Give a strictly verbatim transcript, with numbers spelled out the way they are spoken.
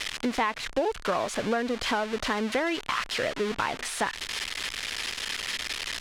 In fact, both girls had learned to tell the time very accurately by the sun.